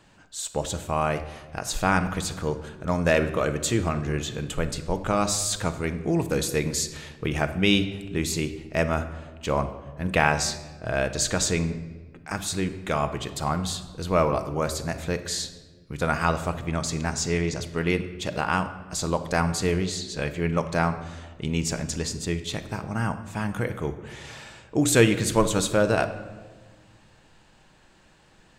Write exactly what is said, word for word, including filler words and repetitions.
Spotify, that's Fan Critical, and on there we've got over two hundred twenty podcasts covering all of those things, where you have me, Lucy, Emma, John and Gaz uh, discussing absolute garbage at times as well, like the worst of Netflix. We don't know how the fuck have you not seen that series. That's brilliant. Check that out. That's a lockdown series, so if you're in lockdown, you need something to listen to, check that one out. Fan Critical. Also, you can sponsor us further at